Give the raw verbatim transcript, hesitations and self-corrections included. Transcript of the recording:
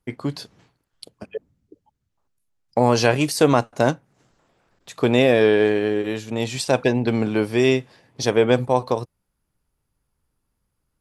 Écoute, on- j'arrive ce matin. Tu connais, euh, je venais juste à peine de me lever. J'avais même pas encore.